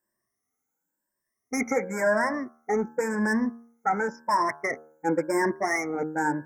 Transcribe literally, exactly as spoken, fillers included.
He took urine and semen from his pocket and began playing with them.